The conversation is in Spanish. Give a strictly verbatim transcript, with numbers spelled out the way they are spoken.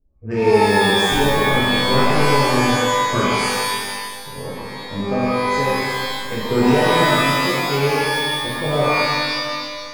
de siete coma cuatro millones de entonces, en teoría,